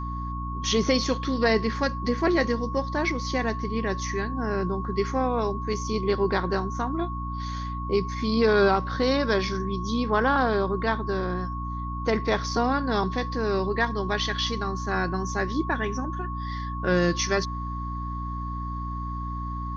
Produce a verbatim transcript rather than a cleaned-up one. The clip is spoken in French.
J'essaye surtout, ben, des fois, des fois, il y a des reportages aussi à la télé là-dessus, hein, euh, donc des fois, on peut essayer de les regarder ensemble. Et puis euh, après, ben, je lui dis, voilà, euh, regarde euh, telle personne. En fait, euh, regarde, on va chercher dans sa dans sa vie, par exemple. Euh, tu vas